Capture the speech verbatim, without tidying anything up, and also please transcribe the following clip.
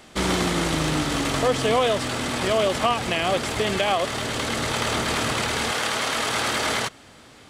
Of course, the oil's, the oil's hot now, it's thinned out.